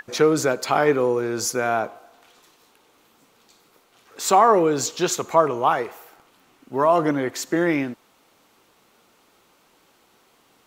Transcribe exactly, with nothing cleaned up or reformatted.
I chose that title is that sorrow is just a part of life. We're all going to experience